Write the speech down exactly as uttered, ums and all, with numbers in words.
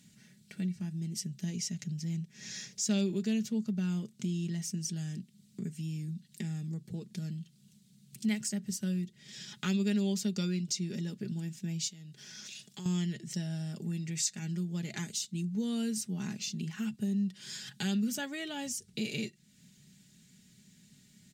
twenty-five minutes and thirty seconds in. So we're going to talk about the lessons learned review um, report done next episode, and we're going to also go into a little bit more information on the Windrush scandal, what it actually was, what actually happened, um, because I realised it, it